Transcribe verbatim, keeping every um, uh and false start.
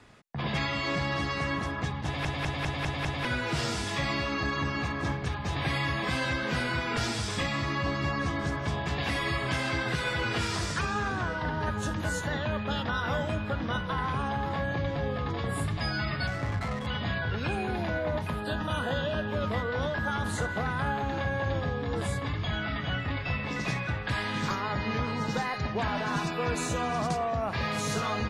Saw some